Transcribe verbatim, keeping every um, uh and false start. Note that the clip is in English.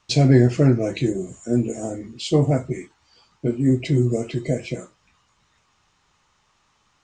having a friend like you, and I'm so happy that you two got to catch up.